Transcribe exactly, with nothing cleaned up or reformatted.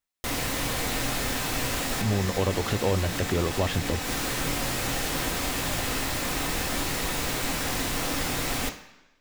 mun odotukset on, että kyllä Washington